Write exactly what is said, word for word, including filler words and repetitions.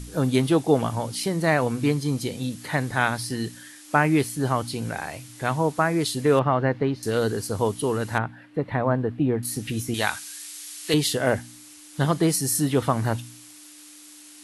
嗯研究过嘛吼，现在我们边境检疫看它是八月四号进来，然后八月十六号在 day 十二的时候做了它在台湾的第二次 P C R day 十二，然后 day 十四就放它